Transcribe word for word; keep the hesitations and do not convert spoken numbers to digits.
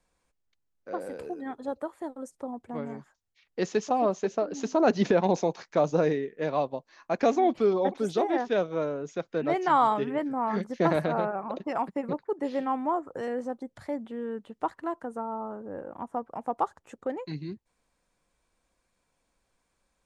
Oh, c'est trop Euh, bien. J'adore faire le sport en plein ouais. air. Et c'est Ça fait ça, c'est trop ça, c'est bien. ça la différence entre Casa et, et Rabat. À Casa, on Oui. peut, on Bah, tu peut sais, jamais faire euh, certaines mais non, activités. mais non, dis pas ça. On fait, on fait beaucoup d'événements. Moi, euh, j'habite près du, du parc là, Casa, euh, Enfa, Enfa Park, tu connais? Mhm.